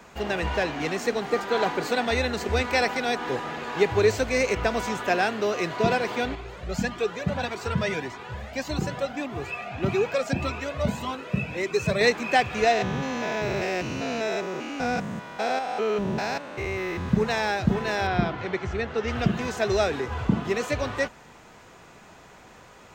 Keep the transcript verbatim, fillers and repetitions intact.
Fundamental, y en ese contexto las personas mayores no se pueden quedar ajenos a esto, y es por eso que estamos instalando en toda la región los centros diurnos para personas mayores. ¿Qué son los centros diurnos? Lo que buscan los centros diurnos son eh, desarrollar distintas actividades. Una, una envejecimiento digno, activo y saludable. Y en ese contexto